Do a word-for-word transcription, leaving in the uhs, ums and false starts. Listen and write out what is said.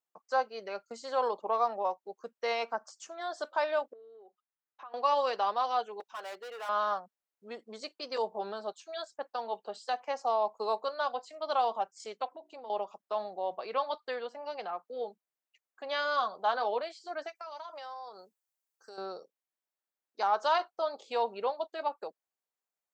갑자기 내가 그 시절로 돌아간 것 같고 그때 같이 춤 연습하려고 방과 후에 남아 가지고 반 애들이랑 뮤 뮤직비디오 보면서 춤 연습했던 것부터 시작해서 그거 끝나고 친구들하고 같이 떡볶이 먹으러 갔던 거 막 이런 것들도 생각이 나고 그냥 나는 어린 시절을 생각을 하면 그 야자했던 기억 이런 것들밖에 없